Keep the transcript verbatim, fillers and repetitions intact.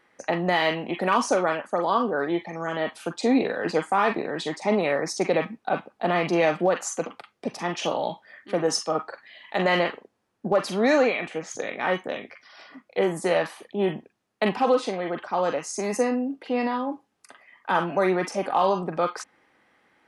And then you can also run it for longer. You can run it for two years or five years or ten years to get a, a, an idea of what's the potential for this book. And then it, what's really interesting, I think, is if you, in publishing, we would call it a Susan P and L, um, where you would take all of the books